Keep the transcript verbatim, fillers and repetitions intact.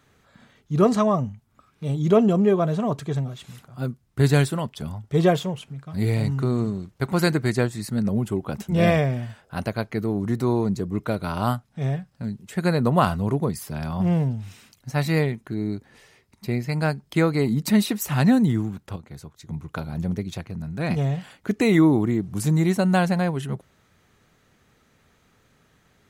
이런 상황, 예, 이런 염려에 관해서는 어떻게 생각하십니까? 아, 배제할 수는 없죠. 배제할 수는 없습니까? 예, 음. 그 백 퍼센트 배제할 수 있으면 너무 좋을 것 같은데 예. 안타깝게도 우리도 이제 물가가 예. 최근에 너무 안 오르고 있어요. 음. 사실 그 제 생각 기억에 이천십사 년 이후부터 계속 지금 물가가 안정되기 시작했는데 예. 그때 이후 우리 무슨 일이 있었나 생각해 보시면